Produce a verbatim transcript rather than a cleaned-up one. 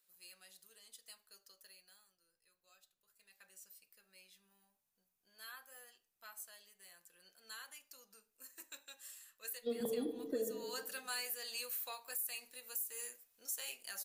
ver, mas durante o tempo que eu tô treinando, eu gosto porque minha cabeça fica mesmo... Nada passa ali dentro, nada e tudo. Você pensa uhum. em alguma coisa ou outra, mas ali o foco é sempre você, não sei,